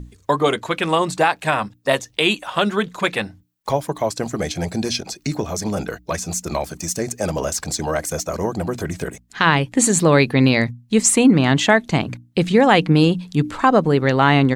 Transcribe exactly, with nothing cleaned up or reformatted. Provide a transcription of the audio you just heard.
or go to quicken loans dot com. That's eight hundred Quicken. Call for cost information and conditions. Equal Housing Lender. Licensed in all fifty states. N M L S Consumer Access dot org, number thirty thirty. Hi, this is Lori Grenier. You've seen me on Shark Tank. If you're like me, you probably rely on your